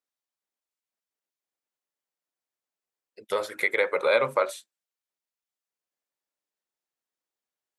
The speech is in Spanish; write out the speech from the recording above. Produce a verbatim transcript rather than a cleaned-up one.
Entonces, ¿qué crees, verdadero o falso?